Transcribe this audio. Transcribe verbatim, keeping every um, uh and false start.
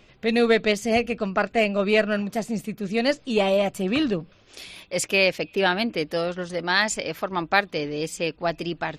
P N V P S E que comparte en gobierno en muchas instituciones y a E H Bildu. Es que efectivamente todos los demás eh, forman parte de ese cuatripartito